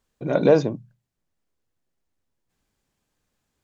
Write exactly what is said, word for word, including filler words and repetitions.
لا لازم.